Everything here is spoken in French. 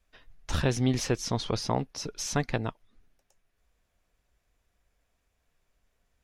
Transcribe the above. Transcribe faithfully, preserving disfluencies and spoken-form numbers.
treize mille sept cent soixante Saint-Quenat